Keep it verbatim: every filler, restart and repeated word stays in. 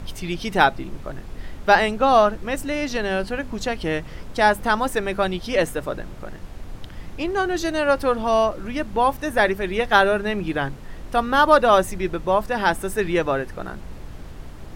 الکتریکی تبدیل میکنه و انگار مثل یه ژنراتور کوچکه که از تماس مکانیکی استفاده میکنه. این نانو ژنراتورها روی بافت ظریف ریه قرار نمیگیرن تا مبادا آسیبی به بافت حساس ریه وارد کنن.